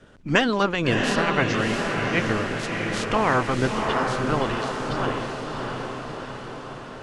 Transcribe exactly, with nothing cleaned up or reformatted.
Men living in savagery and ignorance starve amid the possibilities of play.